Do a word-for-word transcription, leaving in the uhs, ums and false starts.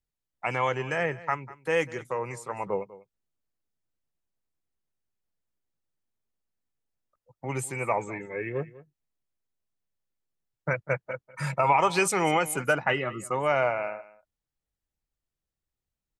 أنا ولله الحمد تاجر فوانيس رمضان. فول الصين العظيم، أيوه. أنا ما أعرفش اسم الممثل ده الحقيقة، بس هو